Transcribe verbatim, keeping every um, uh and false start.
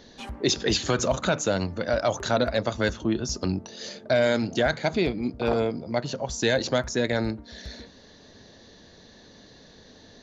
Ich, ich wollte es auch gerade sagen, auch gerade einfach, weil früh ist. Und ähm, ja, Kaffee äh, mag ich auch sehr. Ich mag sehr gern